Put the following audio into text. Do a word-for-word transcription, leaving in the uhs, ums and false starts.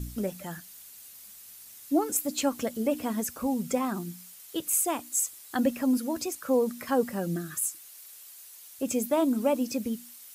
liquor. Once the chocolate liquor has cooled down, it sets and becomes what is called cocoa mass. It is then ready to be